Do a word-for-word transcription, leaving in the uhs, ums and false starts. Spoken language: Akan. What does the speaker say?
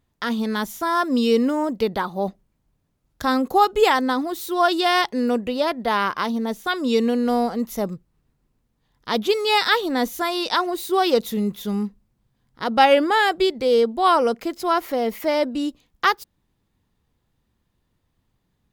ahenasan mmienu deda hɔ. Kanko bi a n'ahosuo yɛ nnodoeɛ da ahenasan mmienu no ntam. Adwinneɛ ahenasan yi ahosuo yɛ tuntum. Abarimaa bi de bɔɔlo ketewa fɛɛfɛɛ bi ato